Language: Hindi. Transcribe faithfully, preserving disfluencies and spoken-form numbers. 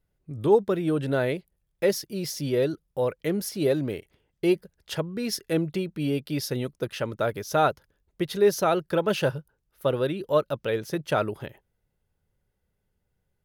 दो परियोजनाएं एसईसीएल और एमसीएल में एक छब्बीस एमटीपीए की संयुक्त क्षमता के साथ पिछले साल क्रमशः फरवरी और अप्रैल से चालू हैं।